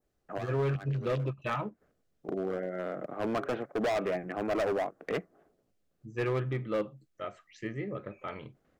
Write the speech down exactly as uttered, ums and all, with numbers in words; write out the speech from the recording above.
غيروا الضد بتاعه، وهم اكتشفوا بعض يعني، هم لقوا بعض. ايه There will be blood بتاع سكورسيزي ولا بتاع مين؟